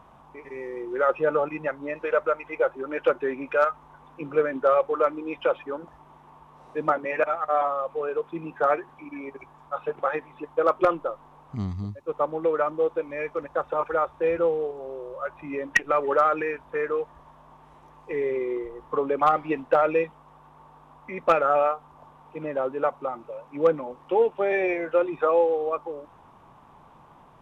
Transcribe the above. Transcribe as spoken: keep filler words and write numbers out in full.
eh, gracias a los alineamientos y la planificación estratégica implementada por la administración, de manera a poder optimizar y hacer más eficiente la planta. Uh-huh. Esto estamos logrando tener con esta zafra cero accidentes laborales, cero eh, problemas ambientales y parada general de la planta. Y bueno, todo fue realizado bajo